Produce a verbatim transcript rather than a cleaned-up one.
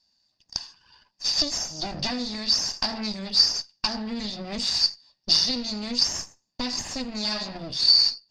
fils de Gaius Annius Anullinus Geminus Persenianus.